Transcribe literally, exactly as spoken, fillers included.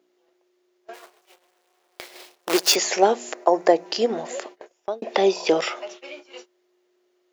Вячеслав Алдакимов, фантазер.